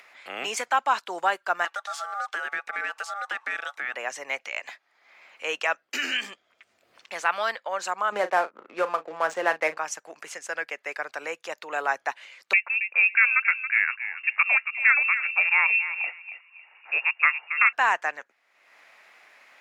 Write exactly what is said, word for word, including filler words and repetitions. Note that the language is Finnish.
Mm? Niin se tapahtuu, vaikka mä ja sen eteen. Eikä... Ja samoin on samaa mieltä jommankumman selänteen kanssa, kumpi sen sanoikin, että ei kannata leikkiä tulella, että... Päätän